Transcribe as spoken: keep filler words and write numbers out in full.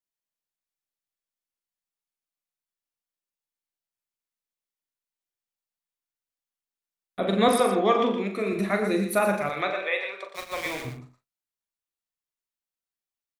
بتنظم، وبرضه ممكن دي حاجة زي دي تساعدك على المدى البعيد إن أنت تنظم يومك.